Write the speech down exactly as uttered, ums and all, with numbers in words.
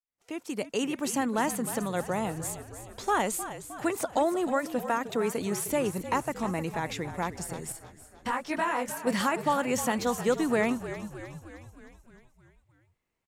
fifty to eighty percent less than similar brands. Plus, Quince only works with factories that use safe and ethical manufacturing practices. Pack your bags with high-quality essentials you'll be wearing